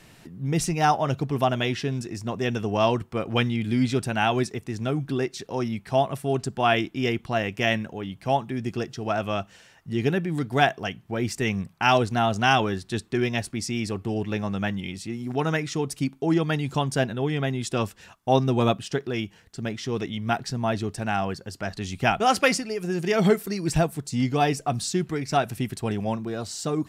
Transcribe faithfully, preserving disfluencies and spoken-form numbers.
Missing out on a couple of animations is not the end of the world, but when you lose your ten hours, if there's no glitch or you can't afford to buy E A Play again, or you can't do the glitch or whatever, you're going to be regret like wasting hours and hours and hours just doing S B Cs or dawdling on the menus. You, you want to make sure to keep all your menu content and all your menu stuff on the web app strictly to make sure that you maximize your ten hours as best as you can. But that's basically it for this video. Hopefully it was helpful to you guys. I'm super excited for FIFA twenty-one. We are so